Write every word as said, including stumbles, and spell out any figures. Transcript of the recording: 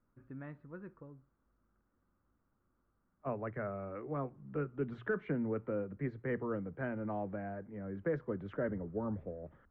Dimension, what's it called? Oh, like a, well, the, the description with the, the piece of paper and the pen and all that, you know, he's basically describing a wormhole.